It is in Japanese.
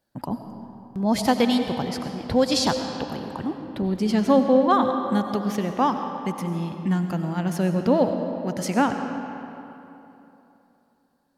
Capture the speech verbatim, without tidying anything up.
なんか申立人とかですかね、当事者とかいうかな、当事者双方が納得すれば別に何かの争い事を私が